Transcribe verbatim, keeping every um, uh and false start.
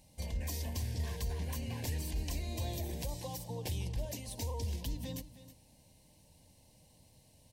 When you talk of God, God is for me. Give him